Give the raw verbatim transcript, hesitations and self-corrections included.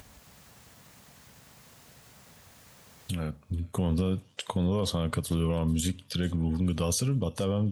Evet, bu konuda konuda da sana katılıyorum abi. Müzik direkt ruhun gıdasıdır. Hatta ben